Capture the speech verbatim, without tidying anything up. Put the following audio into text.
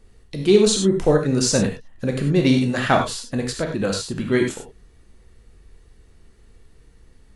It gave us a report in the Senate and a committee in the House and expected us to be grateful.